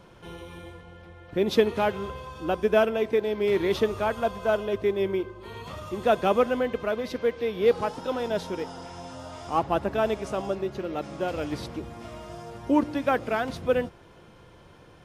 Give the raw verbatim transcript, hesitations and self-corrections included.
pension card లబ్ధిదారులైతేనేమి, ration card లబ్ధిదారులైతేనేమి, ఇంకా government ప్రవేశపెట్టే ఏ పథకమైనా సరే ఆ పథకానికి సంబంధించిన లబ్ధిదారుల లిస్టు పూర్తిగా ట్రాన్స్పరెంట్